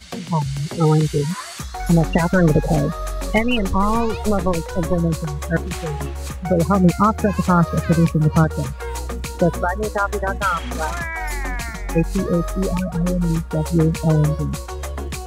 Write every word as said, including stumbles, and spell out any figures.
um, O M G. I'm a chaperone with a K. Any and all levels of donation are appreciated. They will help me offset the cost of producing the podcast. That's buy me a coffee dot com slash A T H E R I N E W O M G.